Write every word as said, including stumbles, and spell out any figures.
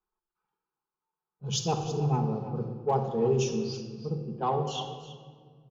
Està formada per quatre eixos verticals.